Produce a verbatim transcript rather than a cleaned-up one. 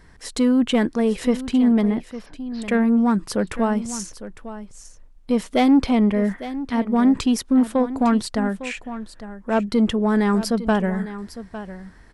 Stew gently fifteen minutes, stirring once or twice. If then tender, add one teaspoonful cornstarch, rubbed into one ounce of butter.